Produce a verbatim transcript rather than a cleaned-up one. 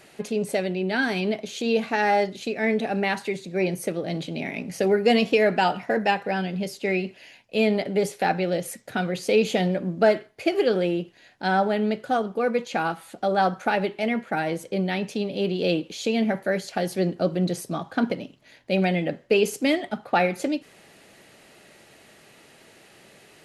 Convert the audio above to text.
nineteen seventy-nine, she had she earned a master's degree in civil engineering. So we're going to hear about her background and history in this fabulous conversation. But pivotally, uh, when Mikhail Gorbachev allowed private enterprise in nineteen eighty-eight, she and her first husband opened a small company. They rented a basement, acquired some